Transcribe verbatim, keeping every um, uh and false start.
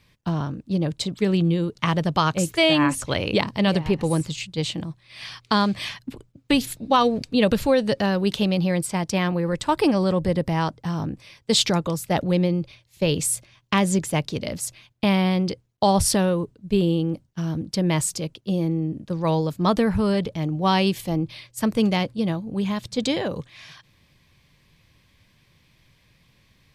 um, you know, to really new out-of-the-box exactly. things. Yeah, and other yes. people want the traditional. Um, bef- while, you know, before the, uh, we came in here and sat down, we were talking a little bit about um, the struggles that women face as executives and also being um, domestic in the role of motherhood and wife and something that, you know, we have to do.